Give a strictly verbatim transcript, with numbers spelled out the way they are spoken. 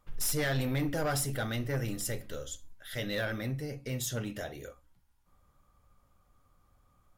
Se alimenta básicamente de insectos, generalmente en solitario.